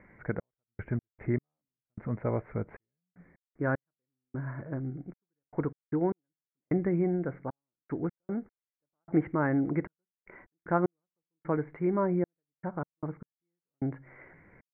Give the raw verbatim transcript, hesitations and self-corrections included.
Es gibt auch bestimmte Themen. Kannst du uns da was zu erzählen? Ja, ähm, Produktion Ende hin, das war zu Ostern. Da hat mich mein Gitarrist, Karin, ein tolles Thema hier, Gitarre, und